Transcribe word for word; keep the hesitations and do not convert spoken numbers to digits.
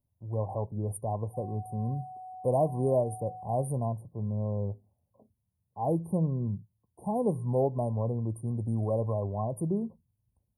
will help you establish that routine. But I've realized that as an entrepreneur, I can kind of mold my morning routine to be whatever I want it to be.